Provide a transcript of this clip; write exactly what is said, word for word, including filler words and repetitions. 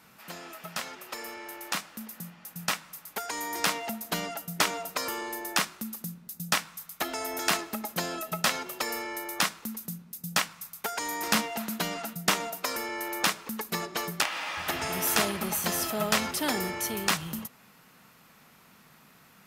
Eternity.